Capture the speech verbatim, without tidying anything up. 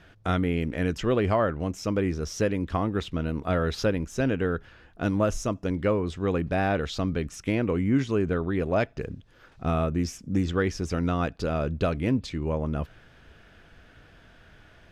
I mean, and it's really hard once somebody's a sitting congressman and, or a sitting senator, unless something goes really bad or some big scandal, usually they're reelected. Uh, these, these races are not uh, dug into well enough.